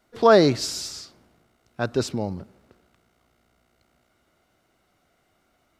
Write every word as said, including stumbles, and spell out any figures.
place at this moment.